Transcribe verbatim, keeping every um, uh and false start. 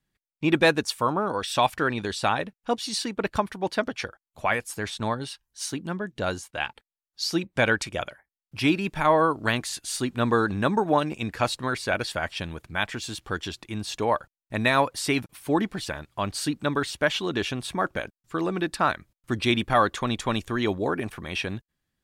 Need a bed that's firmer or softer on either side? Helps you sleep at a comfortable temperature. Quiets their snores? Sleep Number does that. Sleep better together. J D Power ranks Sleep Number number one in customer satisfaction with mattresses purchased in-store. And now save forty percent on Sleep Number Special Edition Smart Bed for a limited time. For J D Power twenty twenty-three award information,